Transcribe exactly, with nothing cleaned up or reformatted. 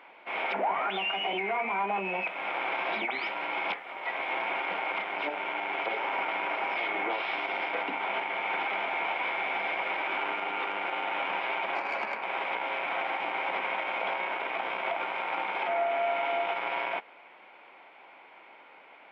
Anna Katarina Maananne.